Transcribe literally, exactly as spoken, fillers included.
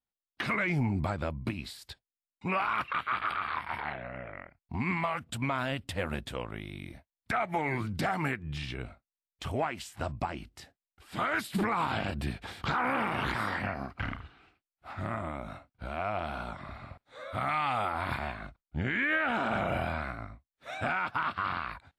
Claimed by the beast. Marked my territory. Double damage. Twice the bite. First blood. Ah, ah, ah, yeah.